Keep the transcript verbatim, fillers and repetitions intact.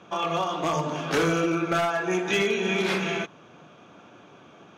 Aramam ölmelidir.